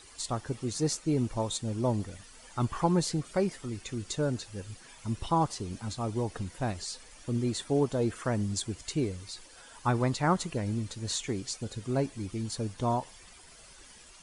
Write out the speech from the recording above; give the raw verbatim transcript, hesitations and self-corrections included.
I could resist the impulse no longer, and promising faithfully to return to them, and parting, as I will confess, from these four-day friends with tears, I went out again into the streets that had lately been so dark